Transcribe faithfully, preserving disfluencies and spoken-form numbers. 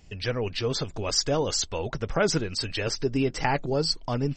General Joseph Guastella spoke. The president suggested the attack was unintentional.